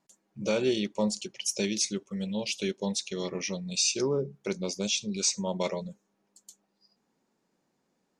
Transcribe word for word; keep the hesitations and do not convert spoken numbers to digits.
Далее японский представитель упомянул, что японские вооруженные силы предназначены для самообороны.